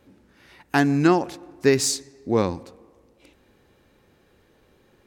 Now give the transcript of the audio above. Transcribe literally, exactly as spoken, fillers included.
and not this world.